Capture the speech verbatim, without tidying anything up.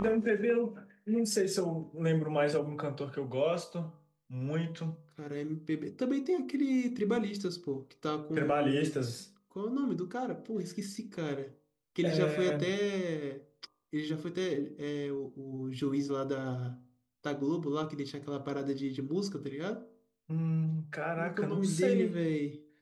Do M P B, eu não sei se eu lembro mais algum cantor que eu gosto muito. Cara, M P B. Também tem aquele Tribalistas, pô, que tá com. Tribalistas. Qual é o nome do cara? Pô, esqueci, cara. Que ele já foi É, até. Ele já foi até é, o, o juiz lá da, da Globo, lá, que ele tinha aquela parada de, de música, tá ligado? hum, Como é que é o caraca, não nome dele, sei. velho?